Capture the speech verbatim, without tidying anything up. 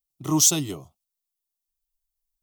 Rosselló.